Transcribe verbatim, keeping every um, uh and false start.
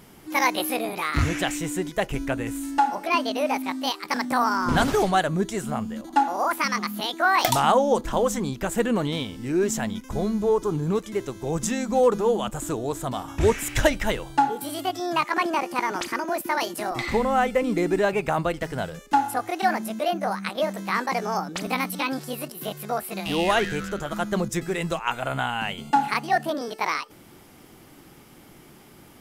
ただですルーラー。無茶しすぎた結果です。屋内でルーラー使って頭ドーン。なんでお前ら無傷なんだよ。王様がせこい。魔王を倒しに行かせるのに勇者に棍棒と布切れとごじゅうゴールドを渡す王様、お使いかよ。一時的に仲間になるキャラの頼もしさは異常。この間にレベル上げ頑張りたくなる。食料の熟練度を上げようと頑張るも無駄な時間に気づき絶望する。弱い敵と戦っても熟練度上がらない。鍵を手に入れたら